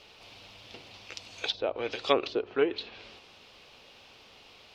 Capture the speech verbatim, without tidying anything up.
Let's start with the concert flute.